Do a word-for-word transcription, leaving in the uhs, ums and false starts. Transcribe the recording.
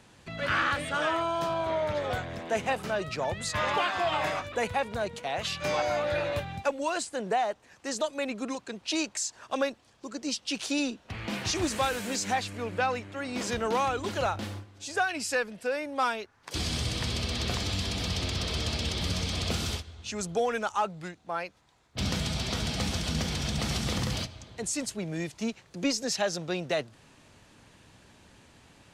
They have no jobs. They have no cash. And worse than that, there's not many good-looking chicks. I mean, look at this chick here. She was voted Miss Hashfield Valley three years in a row. Look at her. She's only seventeen, mate. She was born in an Ugg boot, mate. And since we moved here, the business hasn't been that